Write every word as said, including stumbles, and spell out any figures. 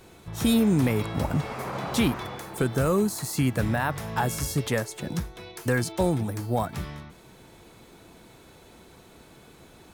He made one. Jeep, for those who see the map as a suggestion. There's only one.